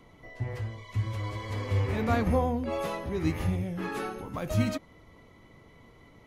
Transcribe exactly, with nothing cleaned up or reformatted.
And I won't really care what my teacher